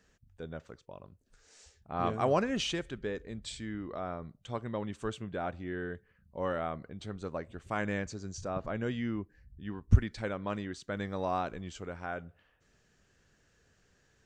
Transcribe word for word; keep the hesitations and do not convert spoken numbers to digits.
the Netflix bottom. Um, yeah. I wanted to shift a bit into um, talking about when you first moved out here, or um, in terms of like your finances and stuff. I know you you were pretty tight on money. You were spending a lot, and you sort of had